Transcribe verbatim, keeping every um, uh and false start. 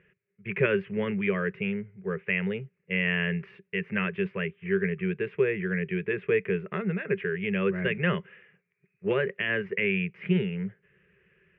because one, we are a team, we're a family, and it's not just like you're going to do it this way, you're going to do it this way because I'm the manager. You know, it's right. like, no, what as a team